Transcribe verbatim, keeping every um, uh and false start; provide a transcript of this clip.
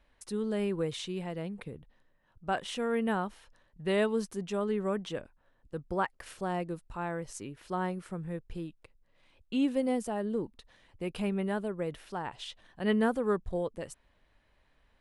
still lay where she had anchored. But sure enough, there was the Jolly Roger, the black flag of piracy flying from her peak. Even as I looked, there came another red flash, and another report that